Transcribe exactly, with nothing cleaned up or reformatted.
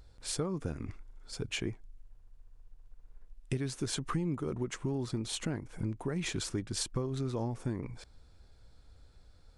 "So then," said she, "it is the supreme good which rules in strength and graciously disposes all things.